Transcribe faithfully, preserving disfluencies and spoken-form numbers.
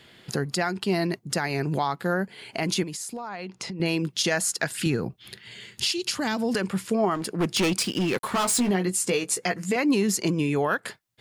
Arthur Duncan, Diane Walker, and Jimmy Slide, to name just a few. She traveled and performed with J T E across the United States at venues in New York,